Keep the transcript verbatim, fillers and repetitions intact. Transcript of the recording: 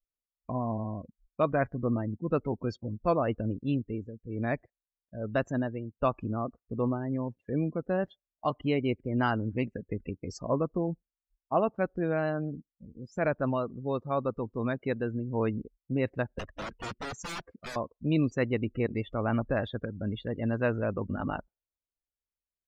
a Agrártudományi Kutatóközpont Talajtani Intézetének becenevény Takinak tudományos főmunkatárs, aki egyébként nálunk végzettérképész hallgató. Alapvetően szeretem a volt hallgatóktól megkérdezni, hogy miért lettek térképészek. A mínusz egyedik kérdés talán a te esetedben is legyen, ez ezzel dobnám át.